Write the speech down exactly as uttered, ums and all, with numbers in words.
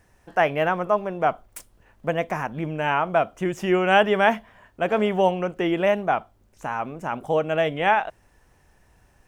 แต่งเนี่ยนะมันต้องเป็นแบบบรรยากาศริมน้ำแบบชิลๆนะดีไหมแล้วก็มีวงดนตรีเล่นแบบสาม สามคนอะไรอย่างเงี้ย